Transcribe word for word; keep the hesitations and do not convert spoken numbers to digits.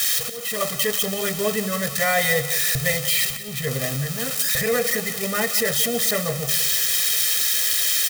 počela početkom ove godine, ona traje već duže vremena. Hrvatska diplomacija sustavno